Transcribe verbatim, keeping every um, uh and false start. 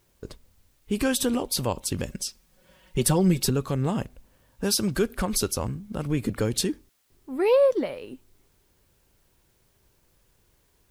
He goes to lots of arts events. He told me to look online. There's some good concerts on that we could go to. Really?